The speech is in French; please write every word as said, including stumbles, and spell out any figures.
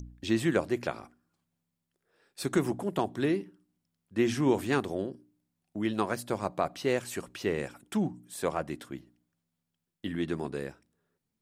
Jésus leur déclara : « Ce que vous contemplez, des jours viendront où il n'en restera pas pierre sur pierre, tout sera détruit. » Ils lui demandèrent :